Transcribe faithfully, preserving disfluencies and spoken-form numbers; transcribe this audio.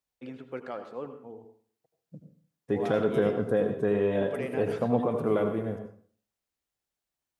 alguien súper cabezón o, Sí, o claro, te, alguien te- te- es como controlar dinero.